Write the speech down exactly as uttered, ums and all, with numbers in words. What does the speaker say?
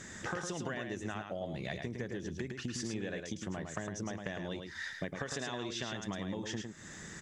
personal brand is not all me. I think that there's a big piece of me that I keep for my friends and my family. My personality shines, my emotion